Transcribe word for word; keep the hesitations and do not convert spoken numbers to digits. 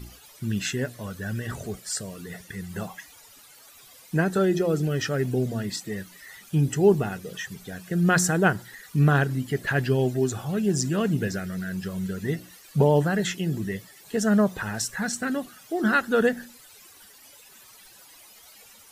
میشه آدم خودصالح پندار. نتایج آزمایش‌های بومایستر اینطور برداشت میکرد که مثلا مردی که تجاوزهای زیادی به زنان انجام داده باورش این بوده که زنها پست هستن و اون حق داره